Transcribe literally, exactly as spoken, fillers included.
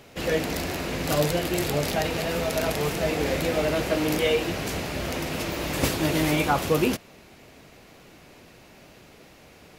Thousand की बहुत सारी कलर वगैरह, बहुत सारी वैरायटी वगैरह सब मिल जाएगी। इसमें से मैं एक आपको भी